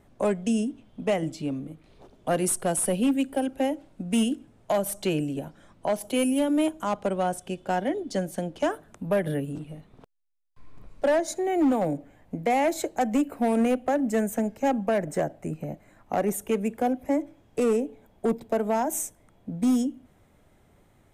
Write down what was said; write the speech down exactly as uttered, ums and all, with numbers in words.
और D Belgium में। और इसका सही विकल्प है बी ऑस्ट्रेलिया। ऑस्ट्रेलिया में आप्रवास के कारण जनसंख्या बढ़ रही है। प्रश्न नौ, डैश अधिक होने पर जनसंख्या बढ़ जाती है और इसके विकल्प हैं ए उत्प्रवास, बी